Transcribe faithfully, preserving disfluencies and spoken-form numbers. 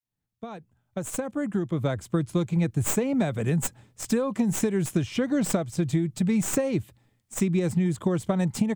But a separate group of experts looking at the same evidence still considers the sugar substitute to be safe. C B S News correspondent Tina